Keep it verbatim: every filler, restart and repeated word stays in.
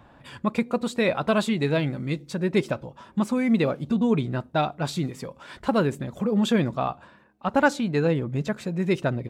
まあ、結果として新しいデザインがめっちゃ出てきたと。まあ、そういう意味では意図通りになったらしいんですよ。ただですね、これ面白いのが、新しいデザインをめちゃくちゃ出てきたんだけ